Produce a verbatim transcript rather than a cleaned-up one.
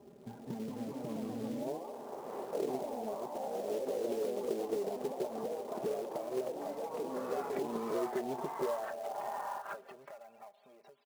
Với kiến thức qua, thầy chúng ta đang học nghi thức